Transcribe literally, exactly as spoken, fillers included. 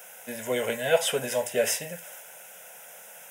des voies urinaires, soit des antiacides.